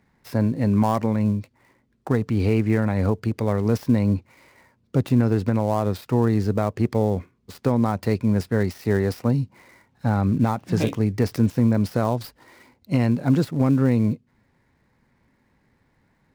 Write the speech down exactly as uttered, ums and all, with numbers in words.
and, and modeling great behavior, and I hope people are listening. But, you know, there's been a lot of stories about people still not taking this very seriously, um, not physically right. distancing themselves. And I'm just wondering,